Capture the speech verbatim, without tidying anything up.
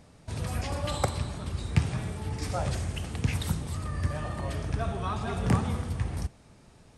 不要补防，不要补防。